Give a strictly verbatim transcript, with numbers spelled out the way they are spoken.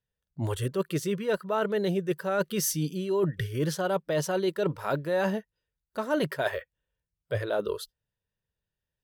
मुझे तो किसी भी अखबार में नहीं दिखा कि सी.ई.ओ. ढेर सारा पैसा लेकर भाग गया है। कहाँ लिखा है? पहला दोस्त